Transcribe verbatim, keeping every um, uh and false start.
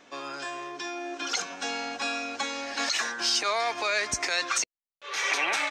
Your words cut deep.